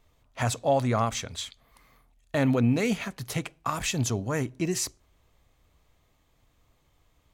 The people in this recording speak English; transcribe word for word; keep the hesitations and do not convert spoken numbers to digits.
has all the options. And when they have to take options away, it is